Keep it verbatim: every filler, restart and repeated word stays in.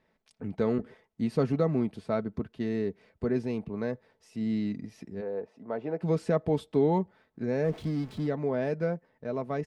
Então, isso ajuda muito, sabe? Porque, por exemplo, né? Se, se- é, se- imagina que você apostou, né, que, que a moeda ela vai